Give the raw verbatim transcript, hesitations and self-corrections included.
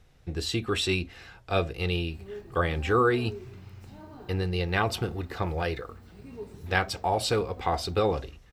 the secrecy of any grand jury, and then the announcement would come later. That's also a possibility.